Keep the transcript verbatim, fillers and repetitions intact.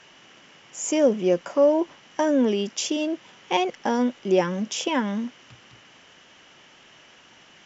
Sylvia Kho, Ng Li Chin and Ng Liang Chiang.